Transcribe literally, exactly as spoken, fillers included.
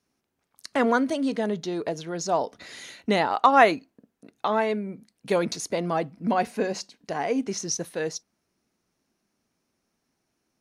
and one thing you're going to do as a result. Now, I I'm going to spend my my first day. This is the first